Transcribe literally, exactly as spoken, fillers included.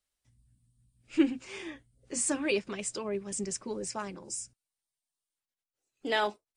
Sorry if my story wasn't as cool as Finals. No,